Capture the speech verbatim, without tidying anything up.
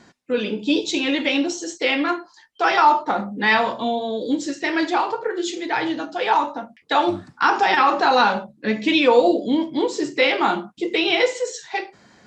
para o Linkitchen, ele vem do sistema Toyota, né? Um, um sistema de alta produtividade da Toyota. Então, a Toyota ela criou um, um sistema que tem esses recursos